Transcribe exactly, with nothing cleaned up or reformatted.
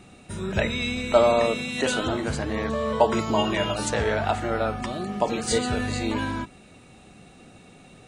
like तर त्यसो नभनी कसो भने पब्लिकमा आउनेहरूलाई चाहिँ आफ्नो एउटा पब्लिक फेस भएपछि